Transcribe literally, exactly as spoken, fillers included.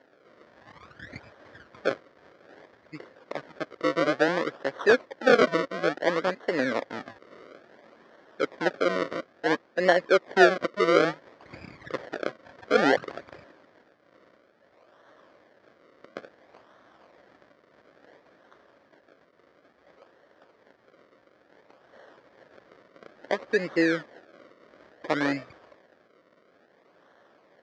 Die Wände ist verkürzt, aber die hinten sind eine ganze Menge. Jetzt muss man, wenn das jetzt hier probieren. Auf den See kann man